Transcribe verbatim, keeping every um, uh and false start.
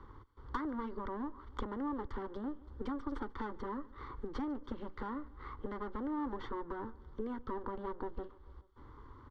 Anne Waiguru, Kimani Wamatangi, Johnson Sakaja, Jane Kihika na Gavana wa Mucomba nĩ atongoria ngũthi.